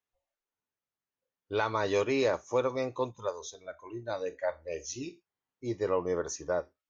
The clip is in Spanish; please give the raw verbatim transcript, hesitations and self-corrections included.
La mayoría fueron encontrados en la colina de Carnegie y de la Universidad.